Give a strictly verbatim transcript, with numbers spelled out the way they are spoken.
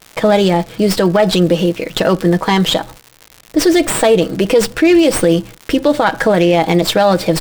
Calleria used a wedging behavior to open the clamshell. This was exciting because previously, people thought Calleria and its relatives